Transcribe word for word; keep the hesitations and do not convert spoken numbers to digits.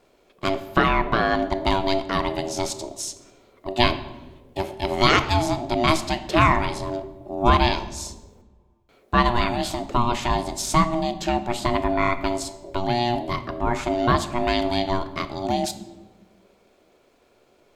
and fireburned the building out of existence. Again, if, if that isn't domestic terrorism, what is? By the way, a recent poll shows that seventy-two percent of Americans believe that abortion must remain legal at least